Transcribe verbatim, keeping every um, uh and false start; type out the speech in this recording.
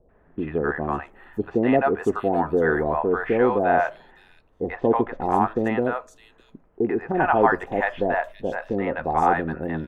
He's very funny. The stand-up is performed very well for a show that is focused on stand-up. It, it's kind of hard to catch that, that stand-up vibe and, and